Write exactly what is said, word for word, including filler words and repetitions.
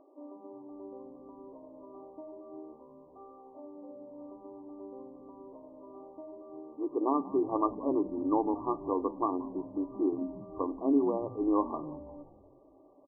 You cannot see how much energy normal household appliances consume from anywhere in your home.